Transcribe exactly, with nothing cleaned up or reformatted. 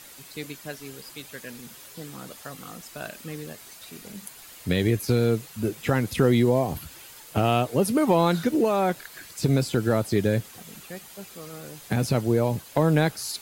to because he was featured in, in one of the promos, but maybe that's cheating. Maybe it's uh, the, trying to throw you off. Uh, let's move on. Good luck to Mister Graziadei. As have we all. Our next